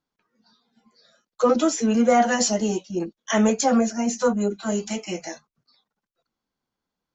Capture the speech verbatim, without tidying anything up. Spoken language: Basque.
Kontuz ibili behar da sariekin, ametsa amesgaizto bihurtu daiteke eta.